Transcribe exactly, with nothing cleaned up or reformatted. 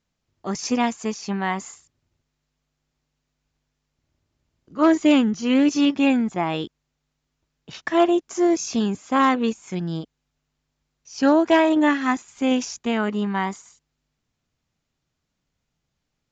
お知らせします。ごぜんじゅうじ現在、光通信サービスに障害が発生しております。